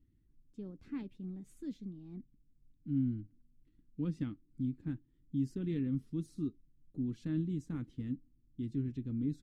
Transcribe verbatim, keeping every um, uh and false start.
就太平了四十年。嗯，我想你看，以色列人服侍古珊利萨田，也就是这个美索